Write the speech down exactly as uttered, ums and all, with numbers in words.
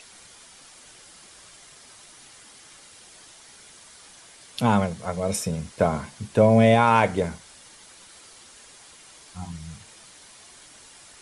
Ah, mas agora sim, tá. Então é a águia. Ah,